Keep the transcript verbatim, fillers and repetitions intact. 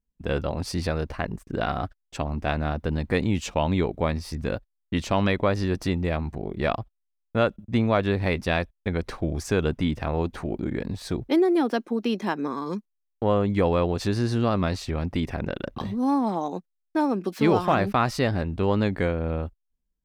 的东西，像是毯子啊、床单啊等等跟与床有关系的，与床没关系就尽量不要。那另外就是可以加那个土色的地毯或土的元素。哎、欸，那你有在铺地毯吗？我有哎、欸，我其实是算蛮喜欢地毯的人、欸。哦，那很不错、啊。因为我后来发现很多那个